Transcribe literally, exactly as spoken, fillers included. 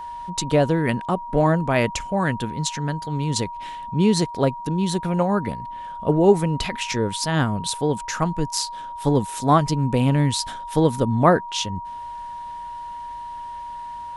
together and upborne by a torrent of instrumental music, music like the music of an organ, a woven texture of sounds, full of trumpets, full of flaunting banners, full of the march and